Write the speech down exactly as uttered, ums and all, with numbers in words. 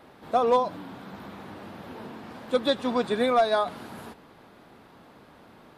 달로 접제 주고 진행을 해야